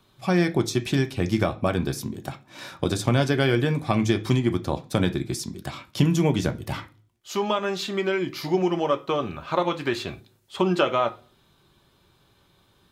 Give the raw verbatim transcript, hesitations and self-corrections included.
화해의 꽃이 필 계기가 마련됐습니다. 어제 전야제가 열린 광주의 분위기부터 전해드리겠습니다. 김중호 기자입니다. 수많은 시민을 죽음으로 몰았던 할아버지 대신 손자가